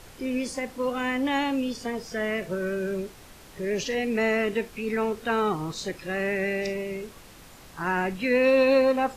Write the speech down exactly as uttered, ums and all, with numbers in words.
Tu sais, pour un ami sincère que j'aimais depuis longtemps en secret. Adieu la